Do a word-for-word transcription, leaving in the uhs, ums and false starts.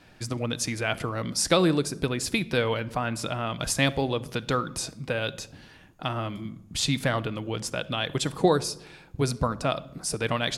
He's the one that sees after him. Scully looks at Billy's feet, though, and finds um, a sample of the dirt that um, she found in the woods that night, which, of course, was burnt up. So they don't actually